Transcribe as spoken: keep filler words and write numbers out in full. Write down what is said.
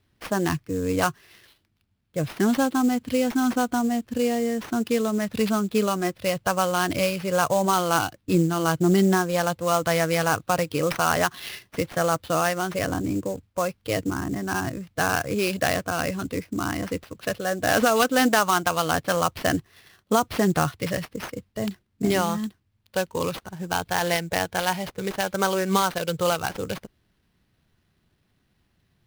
näkyy ja jos se on sata metriä, se on sata metriä ja jos on kilometri, se on kilometri, että tavallaan ei sillä omalla innolla, että no mennään vielä tuolta ja vielä pari kilsaa ja sitten se lapsi on aivan siellä niin kuin poikki, että mä en enää yhtään hiihdä ja tää on ihan tyhmää ja sitten sukset lentää ja sauvat lentää vaan tavallaan, että sen lapsen, lapsen tahtisesti sitten mennään. Joo, toi kuulostaa hyvältä ja lempeältä lähestymiseltä. Mä luin Maaseudun tulevaisuudesta